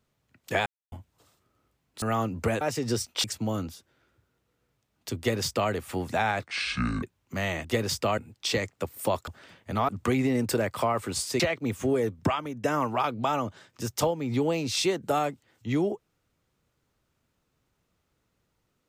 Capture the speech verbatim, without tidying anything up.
Yeah. Around bread. I say just six months to get it started for that shit. Man, get it started, check the fuck. And I breathing into that car for six. Check me, fool. It brought me down, rock bottom. Just told me, you ain't shit, dog. You